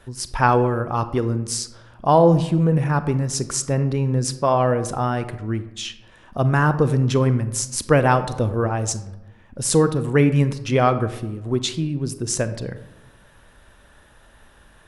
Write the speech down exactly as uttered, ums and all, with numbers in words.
power, opulence, all human happiness extending as far as eye could reach, a map of enjoyments spread out to the horizon, a sort of radiant geography of which he was the center.